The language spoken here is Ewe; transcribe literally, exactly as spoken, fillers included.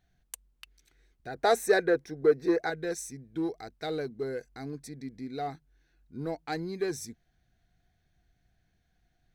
Tata sia ɖe tugbedze aɖe si do atalegbe aŋutiɖiɖi la nɔ anyi ɖe zikpui